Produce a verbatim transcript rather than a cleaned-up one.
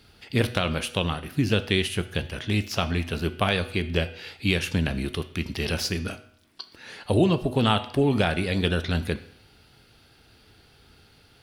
Értelmes tanári fizetés, csökkentett létszám, létező pályakép, de ilyesmi nem jutott Pintér eszébe. A hónapokon át polgári engedetlenkedés